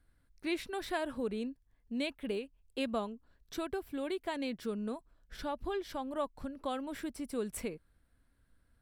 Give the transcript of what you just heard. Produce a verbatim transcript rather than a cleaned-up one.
কৃষ্ণসার হরিণ, নেকড়ে এবং ছোট ফ্লোরিকানের জন্য সফল সংরক্ষণ কর্মসূচি চলছে।